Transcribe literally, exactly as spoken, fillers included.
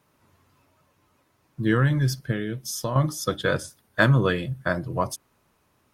During this period songs such as "Emily" and "What's Up?